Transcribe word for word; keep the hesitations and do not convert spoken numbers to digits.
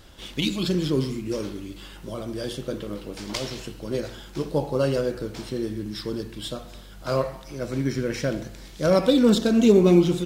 Mais il faut que je dise aujourd'hui, aujourd'hui, bon, l'ambiance, quand on a trouvé moi, je se connais, là, le crocodile avec, tu sais, les vieux du Chaudet, tout ça. Alors, il a fallu que je le chante. Et alors après, ils l'ont scandé au moment où je faisais.